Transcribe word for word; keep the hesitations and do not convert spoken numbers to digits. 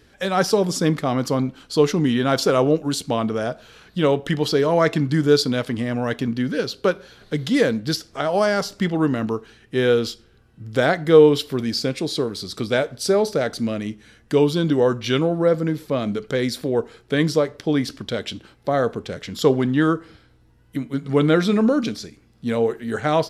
And I saw the same comments on social media, and I've said I won't respond to that. You know, people say, oh, I can do this in Effingham, or I can do this. But again, just I, all I ask people to remember is that goes for the essential services, because that sales tax money goes into our general revenue fund that pays for things like police protection, fire protection. So when you're, when there's an emergency, you know, your house,